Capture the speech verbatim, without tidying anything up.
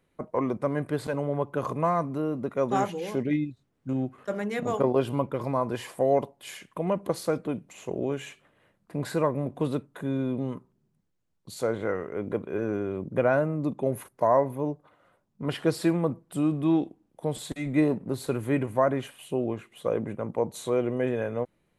Olha, também pensei numa macarronada, daquelas Ah, de boa. chouriço, Também é bom. aquelas macarronadas fortes. Como é para sete, oito pessoas, tem que ser alguma coisa que seja eh, gra- eh, grande, confortável, mas que acima de tudo consiga servir várias pessoas, percebes? Não pode ser, imagina, não.